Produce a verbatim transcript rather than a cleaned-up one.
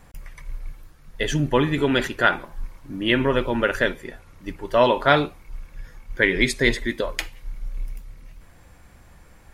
Es un político mexicano, miembro de Convergencia, diputado local, periodista y escritor.